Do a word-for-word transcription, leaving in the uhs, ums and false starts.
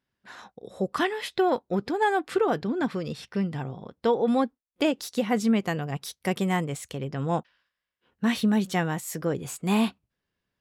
他の人、大人のプロはどんな風に弾くんだろうと思って聞き始めたのがきっかけなんですけれども、まあひまりちゃんはすごいですね。